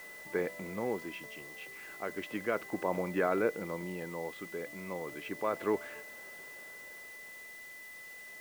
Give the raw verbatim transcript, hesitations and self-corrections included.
Pe nouăzeci și cinci a câștigat Cupa Mondială în o mie nouă sute nouăzeci și patru,